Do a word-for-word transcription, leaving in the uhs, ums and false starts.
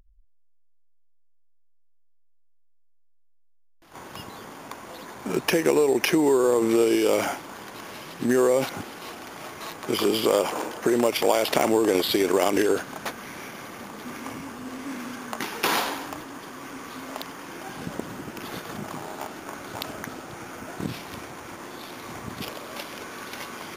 Take a little tour of the uh, Mura. This is uh, pretty much the last time we're going to see it around here.